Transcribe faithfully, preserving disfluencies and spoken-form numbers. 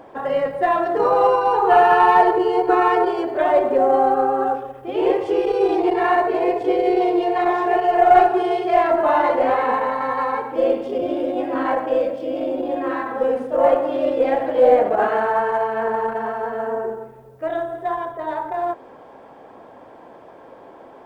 Вдоволь мимо не пройдешь, Печенина, Печенина, широкие поля, Печенина, Печенина, высокие хлеба. Красота.